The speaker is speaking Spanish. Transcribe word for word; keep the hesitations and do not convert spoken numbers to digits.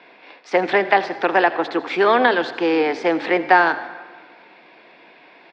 Se enfrenta al sector de la construcción, a los que se enfrenta